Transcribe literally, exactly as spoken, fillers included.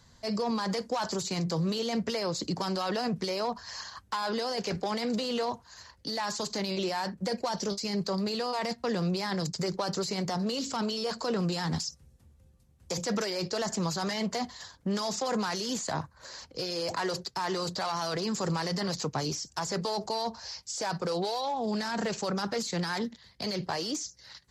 más de cuatrocientos mil empleos, y cuando hablo de empleo hablo de que pone en vilo la sostenibilidad de cuatrocientos mil hogares colombianos, de cuatrocientas mil familias colombianas. Este proyecto lastimosamente no formaliza eh, a los a los trabajadores informales de nuestro país. Hace poco se aprobó una reforma pensional en el país